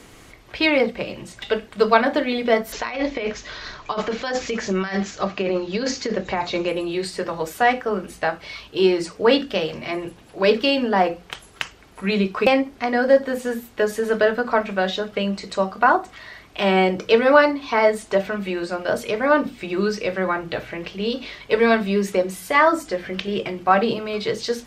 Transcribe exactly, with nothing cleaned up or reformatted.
period pains. But the one of the really bad side effects of the first six months of getting used to the patch and getting used to the whole cycle and stuff is weight gain, and weight gain like really quick. And I know that this is this is a bit of a controversial thing to talk about, and everyone has different views on this. Everyone views everyone differently, everyone views themselves differently, and body image is just